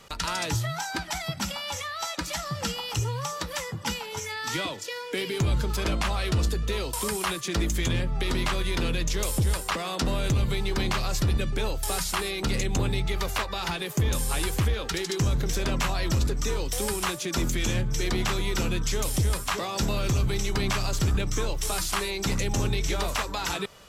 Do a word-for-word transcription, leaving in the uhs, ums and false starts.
eyes. Yo, baby, welcome to the party, what's the deal? Tú leche diferente, baby girl, you know the drill. Brown boy loving you, ain't gotta split the bill. Fast lane, getting money, give a fuck about how they feel. How you feel? Baby, welcome to the party, what's the deal? Tú leche diferente, baby girl, you know the drill. Brown boy loving you, ain't gotta split the bill. Fast lane, getting money, give a fuck about how they feel.